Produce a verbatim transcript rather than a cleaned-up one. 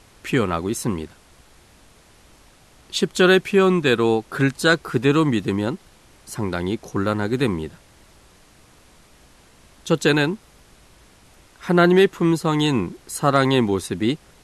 표현하고 있습니다. 십 절의 표현대로 글자 그대로 믿으면 상당히 곤란하게 됩니다. 첫째는 하나님의 품성인 사랑의 모습이